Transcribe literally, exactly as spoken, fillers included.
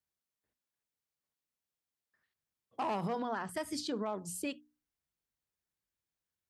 Ó, vamos lá. Você assistiu Round Six?